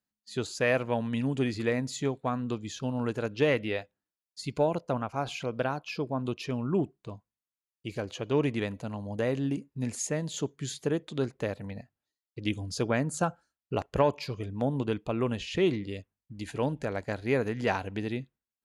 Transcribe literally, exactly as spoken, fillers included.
si osserva un minuto di silenzio quando vi sono le tragedie, si porta una fascia al braccio quando c'è un lutto. I calciatori diventano modelli nel senso più stretto del termine e di conseguenza l'approccio che il mondo del pallone sceglie di fronte alla carriera degli arbitri